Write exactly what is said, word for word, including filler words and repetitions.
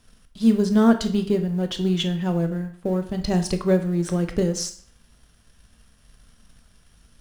He was not to be given much leisure, however, for fantastic reveries like this.